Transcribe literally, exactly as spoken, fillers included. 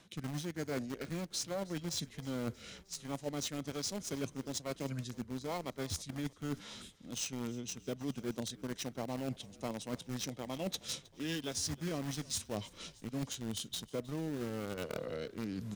qui est le musée Gadani. Rien que cela, vous voyez, c'est une, c'est une information intéressante, c'est-à-dire que le conservateur du musée des Beaux-Arts n'a pas estimé que ce, ce tableau devait être dans ses collections permanentes, enfin dans son exposition permanente, et l'a cédé à un musée d'histoire. Et donc ce, ce, ce tableau euh, est